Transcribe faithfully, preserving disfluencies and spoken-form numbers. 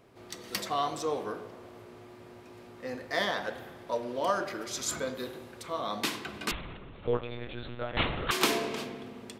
the toms over and add a larger suspended tom. fourteen inches in diameter.